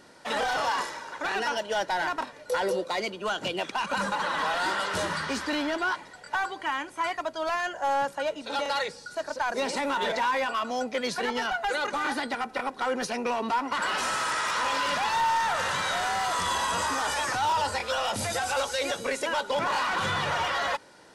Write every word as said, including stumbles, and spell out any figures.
Tanah nggak dijual tanah. Kenapa? Kalau mukanya dijual kayaknya Pak. Istrinya Pak? Ah bukan, saya kebetulan uh, saya ibu sekretaris. Sekretaris. Ya saya nggak percaya, nggak mungkin istrinya. Masa cakep-cakep kawin meseng gelombang? Kalau saya gelombang, ya kalau keinjak berisik mah tumpah.